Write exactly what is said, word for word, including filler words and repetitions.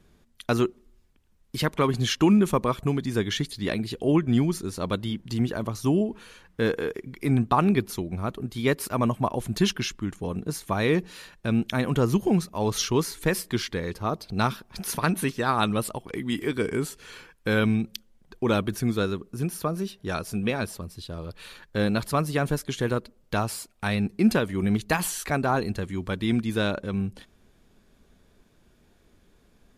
also ich habe, glaube ich, eine Stunde verbracht nur mit dieser Geschichte, die eigentlich Old News ist, aber die, die mich einfach so äh, in den Bann gezogen hat und die jetzt aber nochmal auf den Tisch gespült worden ist, weil ähm, ein Untersuchungsausschuss festgestellt hat, nach zwanzig Jahren, was auch irgendwie irre ist, ähm, oder beziehungsweise sind es zwanzig? Ja, es sind mehr als zwanzig Jahre. Äh, nach zwanzig Jahren festgestellt hat, dass ein Interview, nämlich das Skandalinterview, bei dem dieser ähm,